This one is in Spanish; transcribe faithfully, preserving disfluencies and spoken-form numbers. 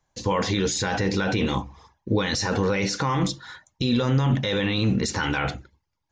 Sports Illustrated Latino, When Saturday Comes y London Evening Standard.